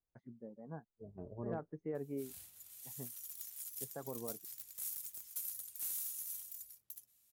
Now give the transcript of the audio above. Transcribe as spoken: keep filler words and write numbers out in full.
আসিফ দেয়, তাই না? হ্যাঁ, হ্যাঁ, তাই ওখানে ভাবতেছি আর কি। চেষ্টা করবো আর কি।